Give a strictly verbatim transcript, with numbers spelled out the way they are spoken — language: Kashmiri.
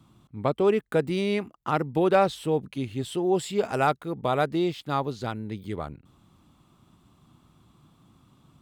بطور قٔدیٖم اَربودا صوبکہِ حِصہٕ اوس یہِ علاقہٕ بالادیش نٲوِٕ زاننہٕ یِوان۔